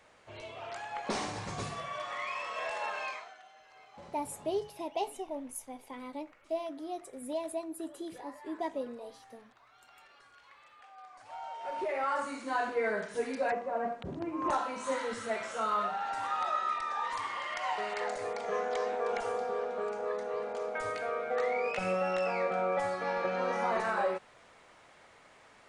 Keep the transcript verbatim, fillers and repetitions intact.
Das Bildverbesserungsverfahren reagiert sehr sensitiv auf Überbelichtung. Okay, Ozzy's not here, so you guys gotta please help me sing this next song.